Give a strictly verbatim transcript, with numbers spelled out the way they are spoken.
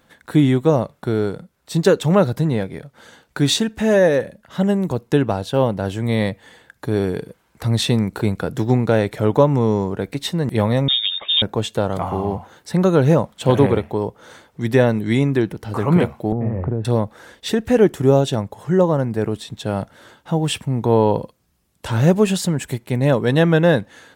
그 이유가 그 진짜 정말 같은 이야기예요. 그 실패하는 것들마저 나중에 그 당신 그러니까 누군가의 결과물에 끼치는 영향을 할 것이다라고 아. 생각을 해요. 저도 네. 그랬고 위대한 위인들도 다들 그럼요. 그랬고 네. 그래서 실패를 두려워하지 않고 흘러가는 대로 진짜 하고 싶은 거 다 해보셨으면 좋겠긴 해요. 왜냐면은